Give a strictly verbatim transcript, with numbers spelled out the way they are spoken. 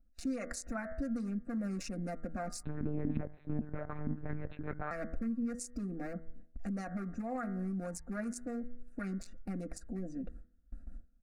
She extracted the information that the Bostonian had seen her unfinished by a previous steamer, and that her drawing room was graceful, French, and exquisite.